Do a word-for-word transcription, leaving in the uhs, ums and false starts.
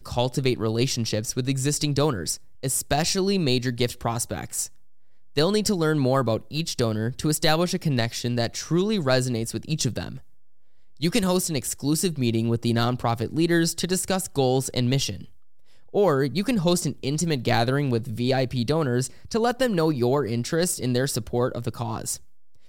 Cultivate relationships with existing donors, especially major gift prospects. They'll need to learn more about each donor to establish a connection that truly resonates with each of them. You can host an exclusive meeting with the nonprofit leaders to discuss goals and mission. Or you can host an intimate gathering with V I P donors to let them know your interest in their support of the cause.